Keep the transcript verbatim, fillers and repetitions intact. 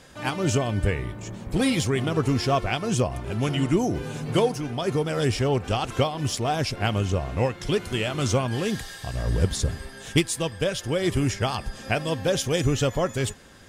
Amazon page. Please remember to shop Amazon, and when you do, go to mike o'meara show dot com slash Amazon or click the Amazon link on our website. It's the best way to shop and the best way to support this.